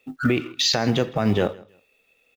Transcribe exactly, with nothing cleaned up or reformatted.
B. Sancho Panza.